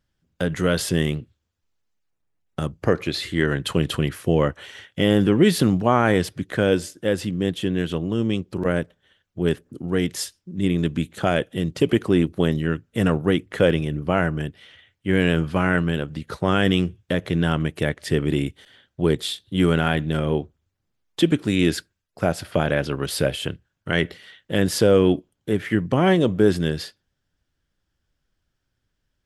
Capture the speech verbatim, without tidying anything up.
addressing a purchase here in twenty twenty-four. And the reason why is because, as he mentioned, there's a looming threat with rates needing to be cut. And typically when you're in a rate cutting environment, you're in an environment of declining economic activity, which you and I know typically is classified as a recession, right? And so if you're buying a business